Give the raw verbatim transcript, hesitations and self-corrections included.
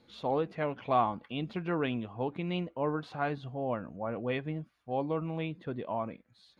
solitary clown entered the ring honking an oversized horn while waving forlornly to the audience.